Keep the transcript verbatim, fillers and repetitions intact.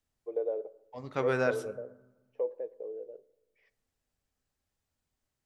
Kabul ederdim. Onu kabul Net kabul edersin. ederdim. Çok net kabul ederdim.